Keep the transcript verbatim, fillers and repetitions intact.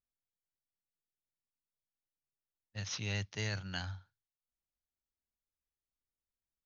La ciudad eterna.